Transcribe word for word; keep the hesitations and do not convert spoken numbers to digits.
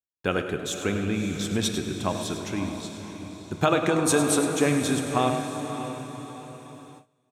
Delicate spring leaves misted the tops of trees. The pelicans in Saint James's Park